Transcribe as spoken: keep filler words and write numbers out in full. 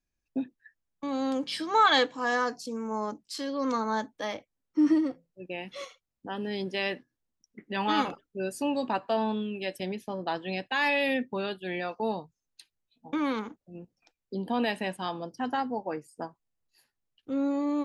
음, 주말에 봐야지, 뭐, 출근 안 할 때. 그게 나는 이제 영화 응, 그 승부 봤던 게 재밌어서 나중에 딸 보여주려고 어, 응, 음, 인터넷에서 한번 찾아보고 있어. 음,